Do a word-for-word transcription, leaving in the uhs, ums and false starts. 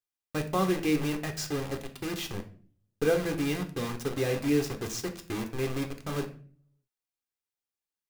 My father gave me an excellent education, but under the influence of the ideas of the sixties made me become a